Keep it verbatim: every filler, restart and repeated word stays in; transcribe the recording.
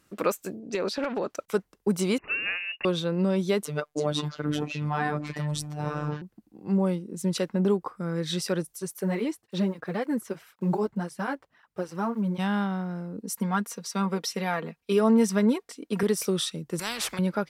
просто делаешь работу. Вот удивительно тоже, но я тебя очень хорошо понимаю, потому что мой замечательный друг, режиссер и сценарист Женя Колядинцев год назад позвал меня сниматься в своем веб-сериале. И он мне звонит и говорит: слушай, ты знаешь, мы никак